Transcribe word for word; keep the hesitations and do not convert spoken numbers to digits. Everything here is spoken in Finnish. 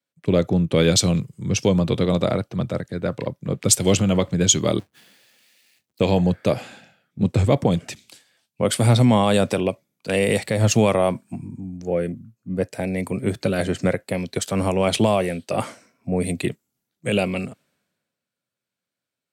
tulee kuntoon ja se on myös voimantuoton kannalta äärettömän tärkeää. No, tästä voisi mennä vaikka miten syvälle tuohon, mutta, mutta hyvä pointti. Voiko vähän samaa ajatella, ei ehkä ihan suoraan voi vetää niin kuin yhtäläisyysmerkkejä, mutta jos on haluaisi laajentaa muihinkin elämän